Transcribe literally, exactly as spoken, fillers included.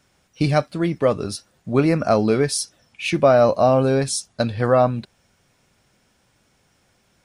He had three brothers: William L. Lewis, Shubael R. Lewis, and Hiram.